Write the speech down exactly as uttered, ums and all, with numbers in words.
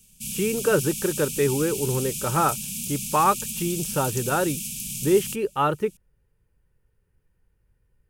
चीन का ज़िक्र करते हुए उन्होंने कहा कि पाक-चीन साझेदारी, देश की आर्थिक